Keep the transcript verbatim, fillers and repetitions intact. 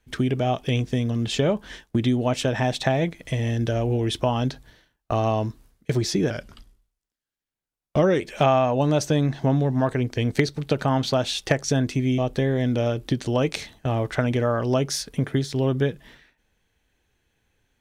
tweet about anything on the show, we do watch that hashtag and uh, we'll respond um, if we see that. All right, uh, one last thing, one more marketing thing. Facebook.com slash TechZenTV out there, and uh, do the like. Uh, we're trying to get our likes increased a little bit.